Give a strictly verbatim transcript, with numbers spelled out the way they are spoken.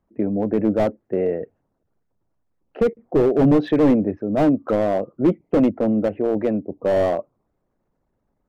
っていうモデルがあって、結構面白いんですよ。なんか、ウィットに富んだ表現とか、